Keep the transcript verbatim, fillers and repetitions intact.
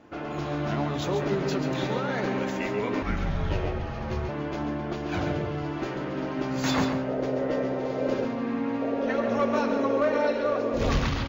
I was hoping to play with you a little.